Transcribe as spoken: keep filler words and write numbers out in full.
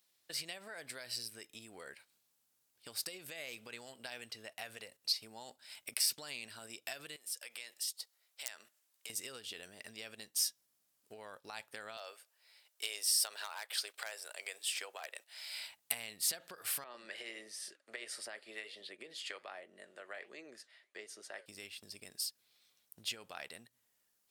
He never addresses the E word. He'll stay vague, but he won't dive into the evidence. He won't explain how the evidence against him is illegitimate and the evidence, or lack thereof, is somehow actually present against Joe Biden. And separate from his baseless accusations against Joe Biden and the right wing's baseless accusations against Joe Biden,